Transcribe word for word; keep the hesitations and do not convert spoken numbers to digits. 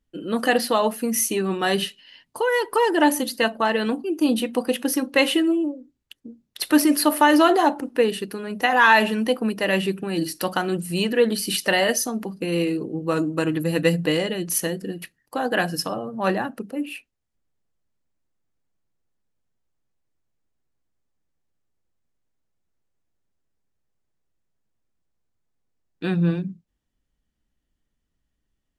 Não quero soar ofensivo, mas qual é, qual é a graça de ter aquário? Eu nunca entendi, porque, tipo assim, o peixe não. Tipo assim, tu só faz olhar pro peixe, tu não interage, não tem como interagir com eles. Tocar no vidro, eles se estressam porque o ba- barulho reverbera, etcétera. Tipo, qual é a graça? É só olhar pro peixe? Uhum.